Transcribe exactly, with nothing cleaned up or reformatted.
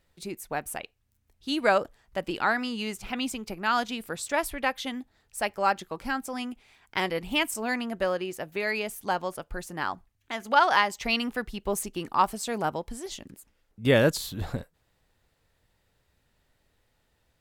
Institute's website. He wrote that the Army used HemiSync technology for stress reduction, psychological counseling, and enhanced learning abilities of various levels of personnel, as well as training for people seeking officer-level positions. Yeah, that's...